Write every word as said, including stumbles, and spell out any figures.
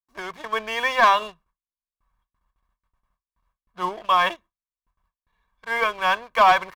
หรือพิมพ์วันนี้หรือยังรู้ไหมเรื่องนั้นกลายเป็น